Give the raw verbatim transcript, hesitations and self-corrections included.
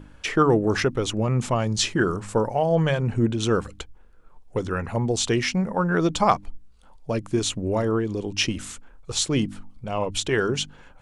hero worship as one finds here for all men who deserve it, whether in humble station or near the top, like this wiry little chief, asleep, now upstairs,